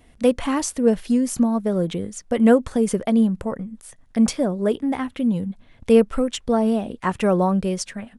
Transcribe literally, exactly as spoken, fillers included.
They passed through a few small villages, but no place of any importance, until, late in the afternoon, they approached Blaye after a long day's tramp.